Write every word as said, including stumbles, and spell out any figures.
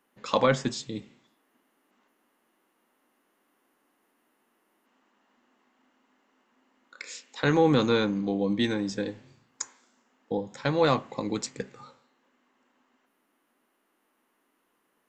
가발 쓰지. 탈모면은 뭐 원빈은 이제 뭐 탈모약 광고 찍겠다.